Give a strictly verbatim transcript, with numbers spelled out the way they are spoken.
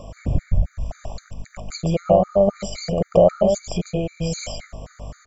Я всегда здесь.